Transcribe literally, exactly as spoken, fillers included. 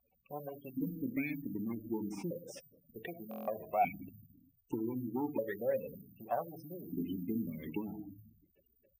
almost a little band of the most one six, because of our band. So when he woke every morning, he always knew that he'd been there again.